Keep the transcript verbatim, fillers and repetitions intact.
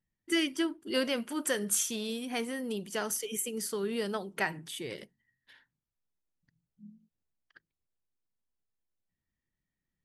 这就有点不整齐，还是你比较随心所欲的那种感觉？